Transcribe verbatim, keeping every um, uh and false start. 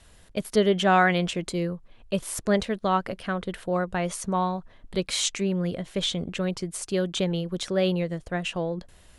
It stood ajar an inch or two, its splintered lock accounted for by a small but extremely efficient jointed steel jimmy which lay near the threshold.